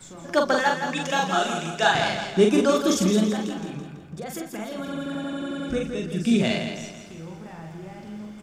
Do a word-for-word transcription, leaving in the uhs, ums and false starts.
का पलड़ा पूरी तरह भारी दिखता है, लेकिन दोस्तों श्रीलंका की टीम जैसे पहले फिर कर चुकी है।